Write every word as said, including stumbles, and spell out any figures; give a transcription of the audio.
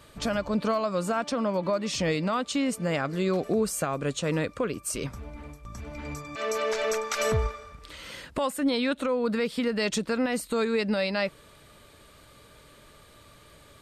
Čana kontrola vozača u novogodišnjoj noći najavljuju u saobraćajnoj policiji. Poslednje jutro u dve hiljade četrnaestoj ujedno i naj